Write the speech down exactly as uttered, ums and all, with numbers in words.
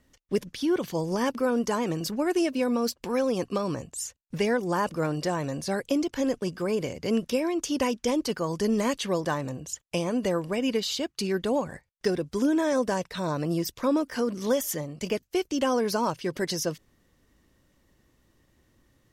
with beautiful lab-grown diamonds worthy of your most brilliant moments. Their lab-grown diamonds are independently graded and guaranteed identical to natural diamonds, and they're ready to ship to your door. Go to Blue Nile dot com and use promo code LISTEN to get fifty dollars off your purchase of